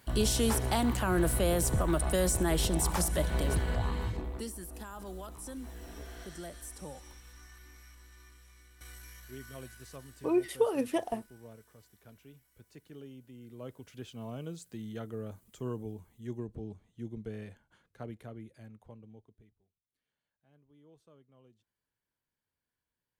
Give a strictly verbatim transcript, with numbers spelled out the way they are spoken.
Issues and current affairs from a First Nations perspective. This is Carver Watson with Let's Talk. We acknowledge the sovereignty of people right across the country, particularly the local traditional owners, the Yagara, Turrbal, Yugambeh, Yugambeh, Kabi Kabi and Quandamooka people. And we also acknowledge